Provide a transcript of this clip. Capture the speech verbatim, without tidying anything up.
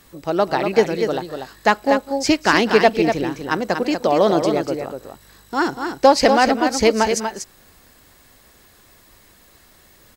भल गाड़ीटे धरी गला ताको से काई केटा पिनथिला आमे ताको टी तळ नजिया करतो हां तो से माने